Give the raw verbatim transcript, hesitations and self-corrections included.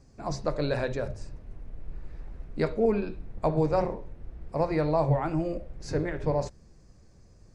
أصدق اللهجات. يقول أبو ذر رضي الله عنه: سمعت رسول